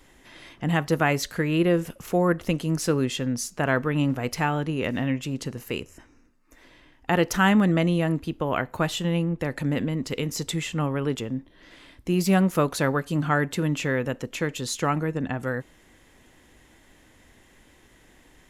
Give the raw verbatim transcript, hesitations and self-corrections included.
and have devised creative, forward-thinking solutions that are bringing vitality and energy to the faith. At a time when many young people are questioning their commitment to institutional religion, these young folks are working hard to ensure that the church is stronger than ever